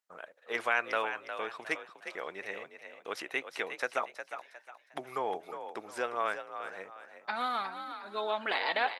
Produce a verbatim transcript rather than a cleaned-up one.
Còn lại Evan đâu, tôi không thích kiểu như thế. Tôi chỉ thích kiểu chất giọng bùng nổ của Tùng Dương thôi. Thế. À, gu ông lạ đó.